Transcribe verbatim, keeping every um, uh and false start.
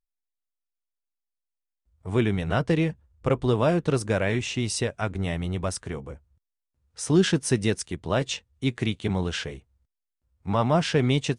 В иллюминаторе проплывают разгорающиеся огнями небоскребы. Слышится детский плач и крики малышей. Мамаша мечет